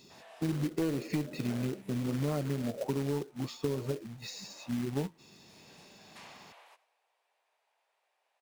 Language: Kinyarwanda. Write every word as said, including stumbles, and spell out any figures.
Idi El Fitr ni umunsi mukuru wo gusoza igisibo.